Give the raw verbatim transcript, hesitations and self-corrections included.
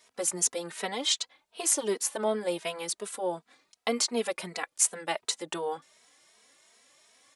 Business being finished, he salutes them on leaving as before, and never conducts them back to the door.